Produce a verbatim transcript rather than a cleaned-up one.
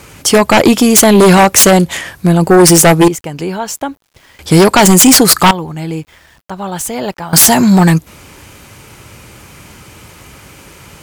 joka ikisen lihaksen. Meillä on kuusisataaviisikymmentä lihasta. Ja jokaisen sisuskaluun, eli tavallaan selkä on semmoinen